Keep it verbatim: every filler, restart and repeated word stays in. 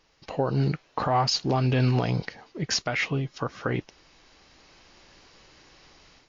important cross-London link, especially for freight.